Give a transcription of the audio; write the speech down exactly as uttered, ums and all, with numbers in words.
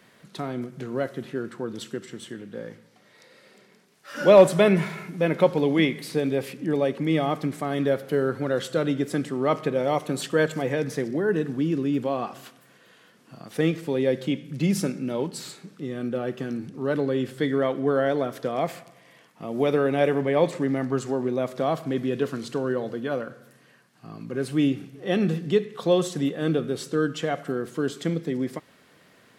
time directed here toward the scriptures here today. Well, it's been been a couple of weeks, and if you're like me, I often find after when our study gets interrupted, I often scratch my head and say, where did we leave off? Uh, thankfully, I keep decent notes, and I can readily figure out where I left off. Uh, whether or not everybody else remembers where we left off may be a different story altogether. Um, but as we end, get close to the end of this third chapter of First Timothy, we find